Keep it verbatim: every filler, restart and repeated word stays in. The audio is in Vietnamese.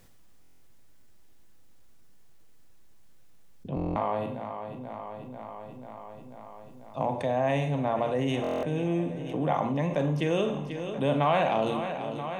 Đúng rồi. Ok, hôm nào mà đi thì cứ chủ động nhắn tin trước, đứa nói là ừ